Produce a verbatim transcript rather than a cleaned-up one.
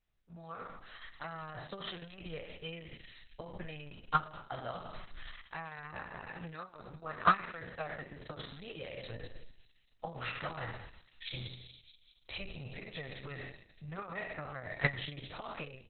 more. Uh, social media is opening up a lot. Uh, you know, when I first started with social media, it was, oh my God, she's taking pictures with no head cover and she's talking